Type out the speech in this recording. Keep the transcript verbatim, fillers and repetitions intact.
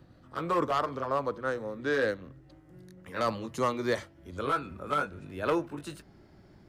அந்த ஒரு காரணத்தினால தான் பார்த்தீங்கன்னா இவன் வந்து என்னடா மூச்சு வாங்குது இதெல்லாம் அதான் இளவு பிடிச்சிச்சு